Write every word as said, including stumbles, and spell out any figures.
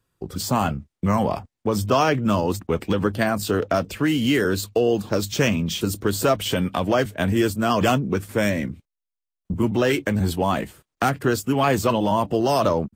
son, Noah, was diagnosed with liver cancer at three years old has changed his perception of life, and he is now done with fame. Bublé and his wife, actress Louisa Lopolato,